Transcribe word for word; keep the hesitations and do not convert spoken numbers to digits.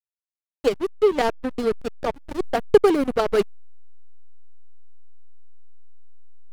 Chemistry lab నుండి వచ్చే కంపు తట్టుకోలేను బాబోయ్.